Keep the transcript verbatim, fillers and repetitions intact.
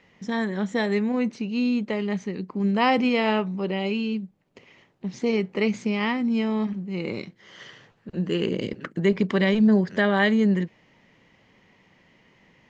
Ya, o sea, de muy chiquita, en la secundaria, por ahí, no sé, trece años, de, de, de que por ahí me gustaba alguien del